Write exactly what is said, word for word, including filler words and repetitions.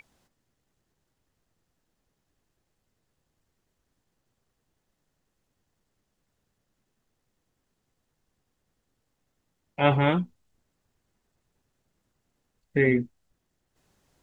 Aham, sei.